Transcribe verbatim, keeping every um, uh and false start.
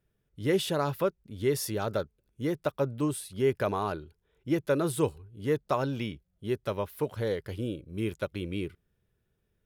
یہ شرافت، یہ سیادت، یہ تقدس، یہ کمال، یہ تنزُّہ، یہ تعلّی، یہ تفوق ہے کہیں میر تقی میر